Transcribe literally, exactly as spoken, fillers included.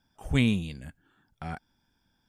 Queen, uh,